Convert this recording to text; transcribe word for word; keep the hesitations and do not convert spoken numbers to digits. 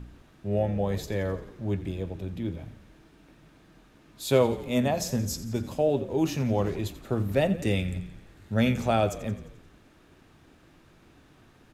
warm, moist air would be able to do that. So in essence, the cold ocean water is preventing rain clouds and